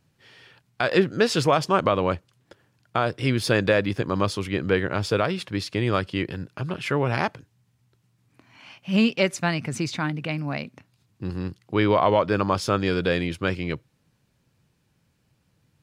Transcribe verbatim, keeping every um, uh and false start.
I, it, Missus last night, by the way. Uh, he was saying, Dad, do you think my muscles are getting bigger? I said, I used to be skinny like you, and I'm not sure what happened. He, it's funny because he's trying to gain weight. Mm-hmm. We, I walked in on my son the other day, and he was making a